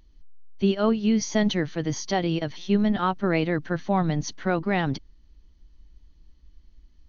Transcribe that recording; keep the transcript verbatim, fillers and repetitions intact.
The O U Center for the Study of Human Operator Performance programmed